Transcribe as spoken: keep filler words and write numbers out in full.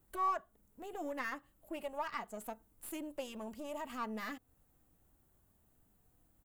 ก็ไม่รู้นะคุยกันว่าอาจจะสักสิ้นปีมั้งพี่ถ้าทันนะ